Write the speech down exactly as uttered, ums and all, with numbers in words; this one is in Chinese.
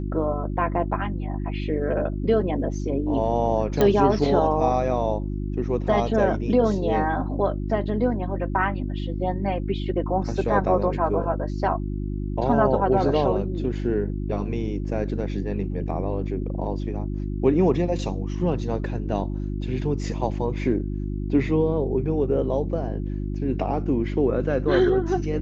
个大概八年还是六年的协议，哦，这就要求他要，就是说他在这六年或在这六年或者八年的时间内，必须给公司干够多少多少的效，创造多少多少的收益。就是杨幂在这段时间里面达到了这个哦，所以他我因为我之前在小红书上经常看到，就是这种起号方式，就是说我跟我的老板就是打赌说我要在多少多少期间。